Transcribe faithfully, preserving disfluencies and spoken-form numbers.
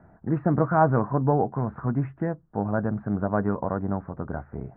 Když jsem procházel chodbou okolo schodiště, pohledem jsem zavadil o rodinnou fotografii.